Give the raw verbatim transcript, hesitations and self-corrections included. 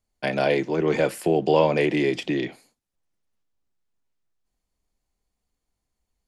And I literally have full blown A D H D.